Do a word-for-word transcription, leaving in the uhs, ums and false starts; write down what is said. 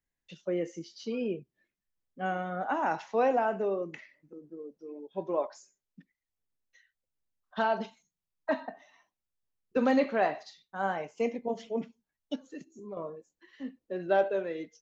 foi assistir... Uh, ah, foi lá do, do, do, do Roblox. Sabe? Do Minecraft. Ai, sempre confundo esses nomes. Exatamente.